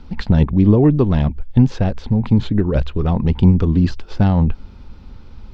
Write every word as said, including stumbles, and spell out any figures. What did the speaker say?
Next night we lowered the lamp and sat smoking cigarettes without making the least sound.